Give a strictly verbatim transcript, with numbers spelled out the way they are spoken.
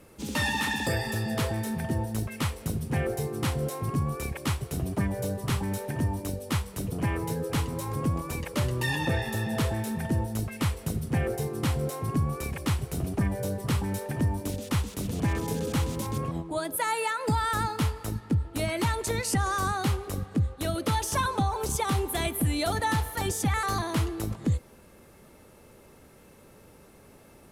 我在仰望月亮之上，有多少梦想在自由地飞翔。